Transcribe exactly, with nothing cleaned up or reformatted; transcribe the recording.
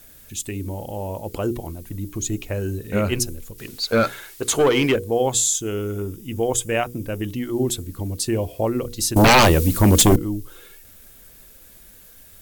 systemer og, og bredbånd, at vi lige pludselig ikke havde ja. internetforbindelse. Ja. Jeg tror egentlig, at vores, øh, i vores verden, der vil de øvelser, vi kommer til at holde, og de scenarier, vi kommer til at øve,